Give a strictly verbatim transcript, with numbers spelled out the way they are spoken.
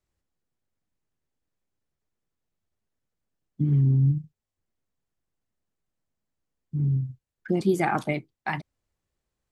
อืมอืมเพื่อที่จะเอาไป